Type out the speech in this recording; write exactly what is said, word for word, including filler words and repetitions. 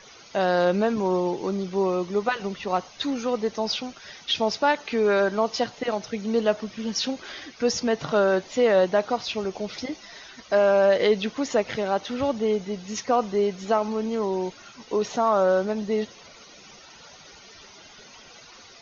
euh, même au, au niveau global, donc il y aura toujours des tensions. Je pense pas que euh, l'entièreté entre guillemets de la population peut se mettre euh, euh, d'accord sur le conflit, euh, et du coup ça créera toujours des, des discordes, des disharmonies au, au sein euh, même des